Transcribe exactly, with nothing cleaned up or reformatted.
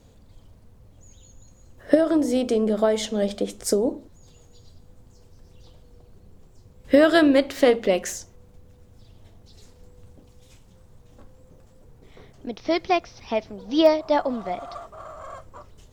Hören Sie den Geräuschen richtig zu? Höre mit Filplex. Mit Filplex helfen wir der Umwelt.